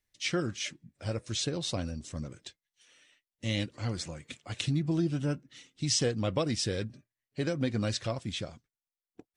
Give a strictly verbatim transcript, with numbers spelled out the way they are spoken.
church had a for sale sign in front of it. And I was like, can you believe that? He said, my buddy said, hey, that would make a nice coffee shop.